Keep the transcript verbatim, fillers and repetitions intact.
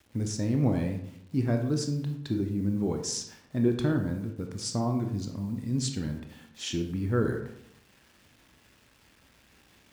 In the same way, he had listened to the human voice and determined that the song of his own instrument should be heard.